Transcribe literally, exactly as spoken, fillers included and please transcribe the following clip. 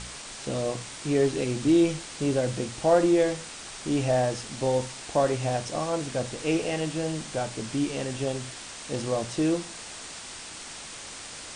So here's A B. He's our big partier. He has both party hats on. He's got the A antigen, got the B antigen as well too.